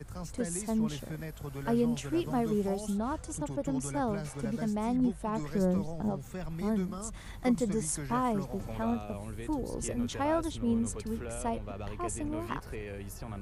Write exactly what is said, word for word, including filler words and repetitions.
to censure. I entreat my readers not to suffer themselves to be the manufacturers of puns, and to despise the talent of fools and childish means to excite a passing laugh.